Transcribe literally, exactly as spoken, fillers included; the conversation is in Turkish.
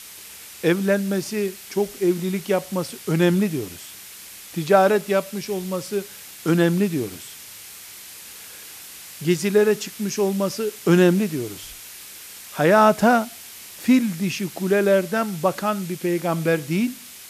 Evlenmesi, çok evlilik yapması önemli diyoruz. Ticaret yapmış olması önemli diyoruz. Gezilere çıkmış olması önemli diyoruz. Hayata fil dişi kulelerden bakan bir peygamber değil,